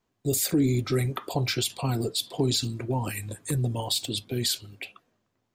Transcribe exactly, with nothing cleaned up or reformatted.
The three drink Pontius Pilate's poisoned wine in the master's basement.